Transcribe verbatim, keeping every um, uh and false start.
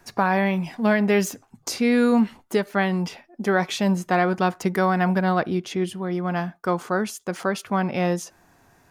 Inspiring. Lauren, there's two different directions that I would love to go, and I'm going to let you choose where you want to go first. The first one is